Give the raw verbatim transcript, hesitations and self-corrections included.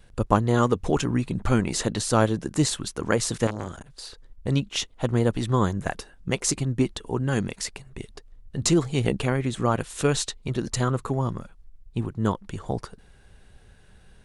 but by now the Puerto Rican ponies had decided that this was the race of their lives, and each had made up his mind that, Mexican bit or no Mexican bit, until he had carried his rider first into the town of Coamo, he would not be halted.